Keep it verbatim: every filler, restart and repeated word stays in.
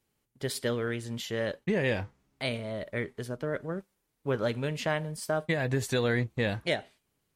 distilleries and shit. Yeah, yeah. And or, is that the right word? With like moonshine and stuff. Yeah, distillery. Yeah. Yeah.